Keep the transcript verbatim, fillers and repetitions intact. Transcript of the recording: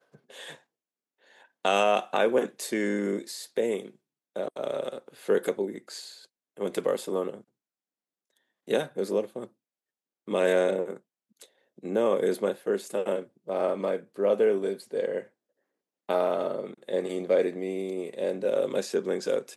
Uh, I went to Spain uh, for a couple weeks. I went to Barcelona. Yeah, it was a lot of fun. My uh, no, it was my first time. Uh, my brother lives there, um, and he invited me and uh, my siblings out